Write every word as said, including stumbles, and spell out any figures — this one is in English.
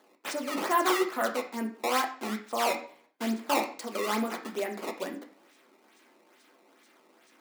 So they sat on the carpet and thought and thought and thought till they almost began to squint.